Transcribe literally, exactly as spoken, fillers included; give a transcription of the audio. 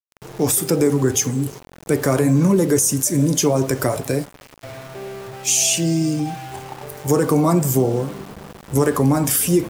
o sută de rugăciuni pe care nu le găsiți în nicio altă carte și vă recomand vouă, vă recomand fie